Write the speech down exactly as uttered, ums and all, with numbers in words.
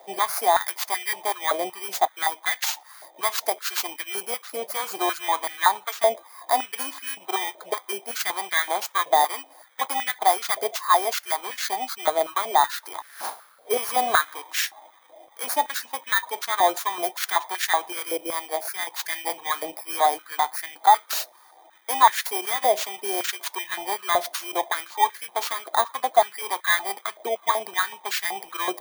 Russia extended their voluntary supply cuts. West Texas Intermediate futures rose more than one percent and briefly broke the eighty-seven dollars per barrel, putting the price at its highest level since November last year. Asian markets. Asia-Pacific markets are also mixed after Saudi Arabia and Russia extended voluntary oil production cuts. In Australia, the S and P A S X two hundred lost zero point four three percent after the country recorded a two point one percent growth